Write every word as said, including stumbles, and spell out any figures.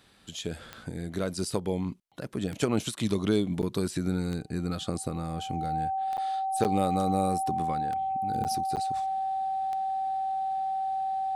Życie, grać ze sobą, tak jak powiedziałem, wciągnąć wszystkich do gry, bo to jest jedyny, jedyna szansa na osiąganie celu, na, na, na zdobywanie sukcesów.